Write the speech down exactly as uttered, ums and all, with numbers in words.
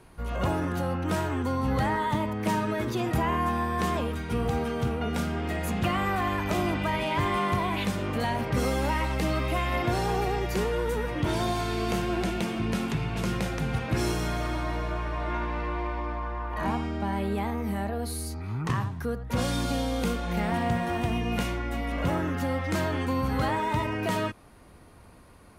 Untuk membuat kau mencintaiku, segala upaya telah kulakukan untukmu. Apa yang harus aku tunjukkan untuk membuat